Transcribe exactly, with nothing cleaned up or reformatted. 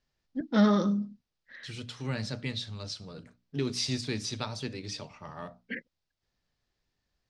嗯，就是突然一下变成了什么六七岁、七八岁的一个小孩儿。